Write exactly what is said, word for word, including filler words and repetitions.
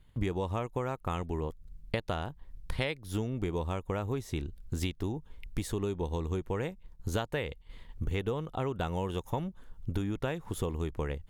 ব্যৱহাৰ কৰা কাঁড়বোৰত এটা ঠেক জোং ব্যৱহাৰ কৰা হৈছিল যিটো পিছলৈ বহল হৈ পৰে, যাতে ভেদন আৰু ডাঙৰ জখম দুয়োটাই সুচল হৈ পৰে।